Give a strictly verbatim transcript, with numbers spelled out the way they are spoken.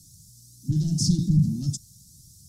We don't see people. Let's